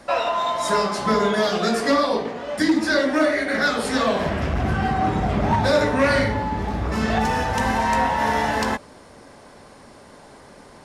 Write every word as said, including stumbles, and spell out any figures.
Sounds better now. Let's go. D J Ray in the house, y'all. Let it rain.